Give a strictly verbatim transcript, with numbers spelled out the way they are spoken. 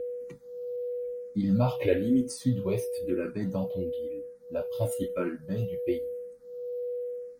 Il marque la limite sud-ouest de la baie d'Antongil, la principale baie du pays.